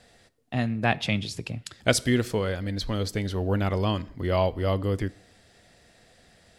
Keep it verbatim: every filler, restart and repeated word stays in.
And that changes the game. That's beautiful. I mean, it's one of those things where we're not alone. We all we all go through